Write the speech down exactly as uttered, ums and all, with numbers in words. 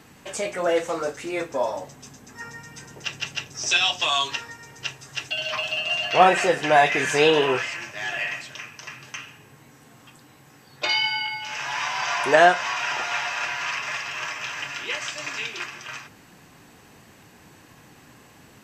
Take away from the pupil. Cell phone. What's his magazine? No. Yes, indeed.